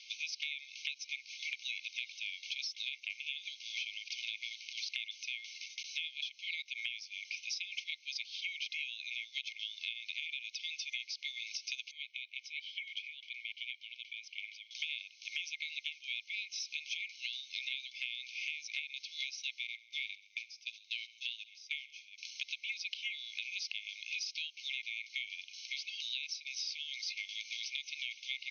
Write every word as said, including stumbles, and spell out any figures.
This game gets incredibly addictive, just like any version of Tiny or Skater two. Now, I should point out the music. The soundtrack was a huge deal in the original and added a ton to the experience, to the point that it's a huge help in making it one of the best games ever made. The music on the Game Boy Advance, in general, on the other hand, has a notoriously bad rap because of the low-quality sound chip. But the music here, in this game, is still pretty damn good. There's no molasses songs here, there's nothing like